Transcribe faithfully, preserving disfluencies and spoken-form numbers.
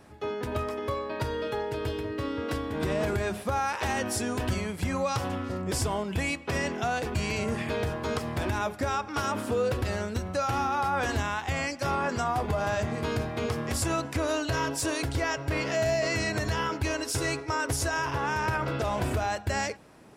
Yeah, if I had to give you up, it's only been a year, and I've got my foot in the door, and I ain't going nowhere. It took a lot to get me in, and I'm gonna take my time. Don't fight that